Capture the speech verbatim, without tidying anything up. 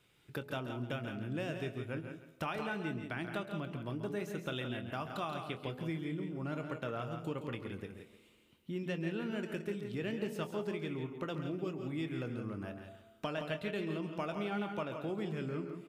உண்டான நில அதிர்வுகள் தாய்லாந்தின் பேங்காக் மற்றும் வங்கதேச தலைநகர் டாக்கா ஆகிய பகுதிகளிலும் உணரப்பட்டதாக கூறப்படுகிறது. இந்த நிலநடுக்கத்தில் இரண்டு சகோதரிகள் உட்பட மூவர் உயிரிழந்துள்ளனர். பல கட்டிடங்களும் பழமையான பல கோவில்களும்